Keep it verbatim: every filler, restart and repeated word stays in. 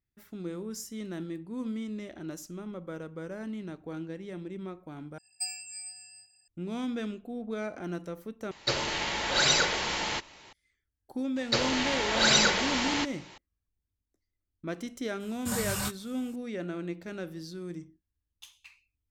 Mrefu mweusi na miguu minne anasimama barabarani na kuangalia mlima kwa mbali. Ng'ombe mkubwa anatafuta. Kumbe ng'ombe wana miguu minne. Matiti ya ng'ombe ya kizungu yanaonekana vizuri.